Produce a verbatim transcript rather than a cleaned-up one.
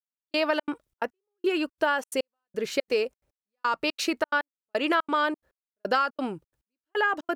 केवलम् अतिमूल्ययुक्ता सेवा दृश्यते या अपेक्षितान् परिणामान् प्रदातुं विफला भवति।